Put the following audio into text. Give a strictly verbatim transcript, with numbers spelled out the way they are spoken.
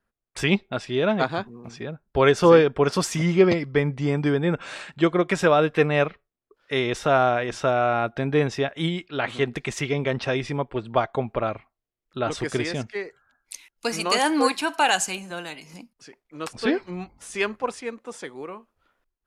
Sí, así era. Ajá. Así era. Por eso, sí. eh, por eso sigue vendiendo y vendiendo. Yo creo que se va a detener esa, esa tendencia y la uh-huh. gente que sigue enganchadísima pues va a comprar la Lo suscripción. Que sí es que pues si no te dan estoy... mucho para seis dólares, ¿eh? Sí, no estoy ¿Sí? cien por ciento seguro